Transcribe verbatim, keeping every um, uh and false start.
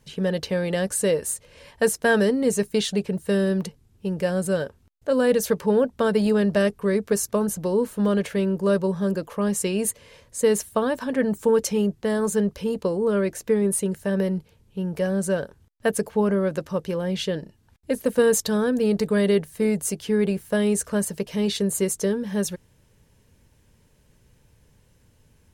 humanitarian access, as famine is officially confirmed in Gaza. The latest report by the U N-backed group responsible for monitoring global hunger crises says five hundred fourteen thousand people are experiencing famine in Gaza. That's a quarter of the population. It's the first time the Integrated Food Security Phase Classification System has